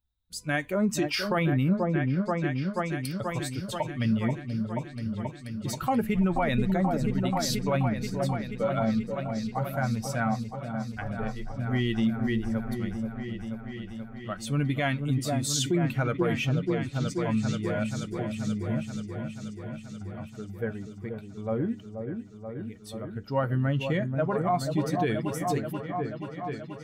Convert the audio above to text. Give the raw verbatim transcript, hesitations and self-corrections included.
Now, going to training, training, training, training across the top menu, it's kind of hidden away, and the game doesn't really explain this, but um, I found this out, and uh, it really, really helped me. Right, so we're going to be going into swing calibration on the uh, after a very quick load. You get to like a driving range here. Now, what it asks you to do is to take